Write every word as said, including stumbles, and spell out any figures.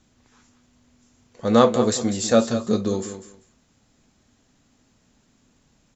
анапа восьмидесятых годов